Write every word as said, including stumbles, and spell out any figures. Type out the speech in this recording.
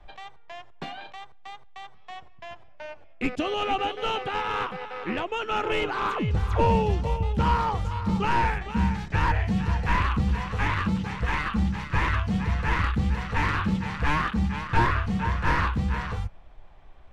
Y todo la bandota, la mano arriba. Un, dos, tres.